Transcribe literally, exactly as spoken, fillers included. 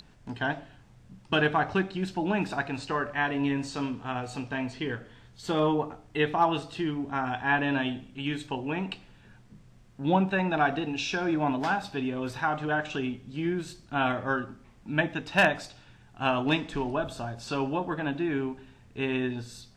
Okay, but if I click useful links, I can start adding in some uh, some things here. So if I was to uh, add in a useful link, one thing that I didn't show you on the last video is how to actually use uh, or make the text uh, link to a website. So what we're going to do is